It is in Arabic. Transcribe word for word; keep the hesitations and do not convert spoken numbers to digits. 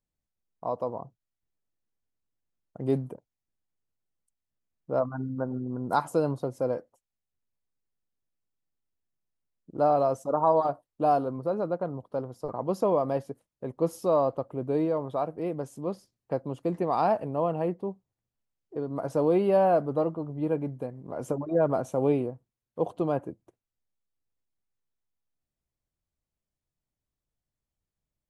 اه طبعا. جدا. ده من من من احسن المسلسلات. لا لا الصراحة هو لا لا، المسلسل ده كان مختلف الصراحة. بص هو ماشي، القصة تقليدية ومش عارف ايه، بس بص كانت مشكلتي معاه ان هو نهايته مأساوية بدرجة كبيرة جدا، مأساوية مأساوية. أخته ماتت.